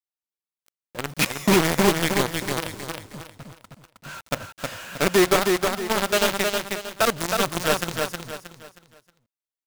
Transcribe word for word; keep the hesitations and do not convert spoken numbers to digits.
근데 이거 이거 하다가 따로 문제가 부자세